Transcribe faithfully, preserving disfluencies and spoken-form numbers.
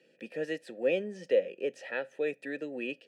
Because it's Wednesday. It's halfway through the week,